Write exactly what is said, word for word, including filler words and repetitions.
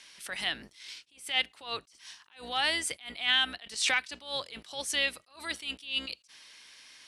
for him. He said, quote, "I was and am a distractible, impulsive, overthinking,